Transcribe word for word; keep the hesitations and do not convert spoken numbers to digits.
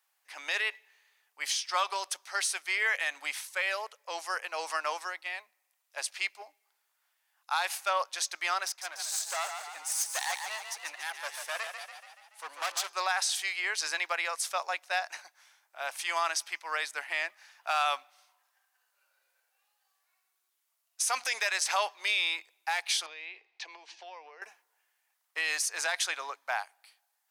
committed, we've struggled to persevere, and we've failed over and over and over again as people. I've felt, just to be honest, kind of stuck and stagnant and apathetic for much of the last few years. Has anybody else felt like that? A few honest people raised their hand. Um, something that has helped me actually to move forward is, is actually to look back.